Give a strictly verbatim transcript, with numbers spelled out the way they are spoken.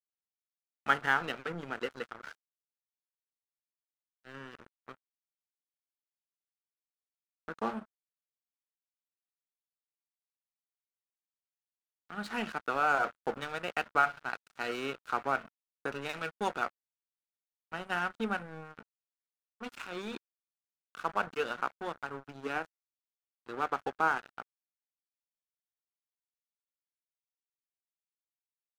ไม้น้ำเนี่ยไม่มีเมล็ดเลยครับอืมแล้วก็อ๋อใช่ครับ แต่ว่าผมยังไม่ได้แอดวานซ์ขนาดใช้คาร์บอนแต่จะยังเป็นพวกแบบไม้น้ำที่มันไม่ใช้คาร์บอนเยอะครับ พวกอารูเบียสหรือว่าบาโคป้าเนี่ยครับ